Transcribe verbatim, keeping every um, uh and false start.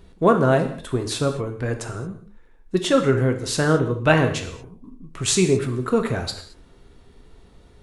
One night, between supper and bedtime, the children heard the sound of a banjo proceeding from the cookhouse.